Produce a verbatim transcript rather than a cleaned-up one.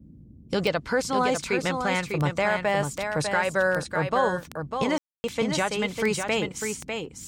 You'll get a personalized, get a personalized treatment plan treatment from a therapist, plan from a therapist prescriber, prescriber, or both, or both in a safe and judgment-free space. space.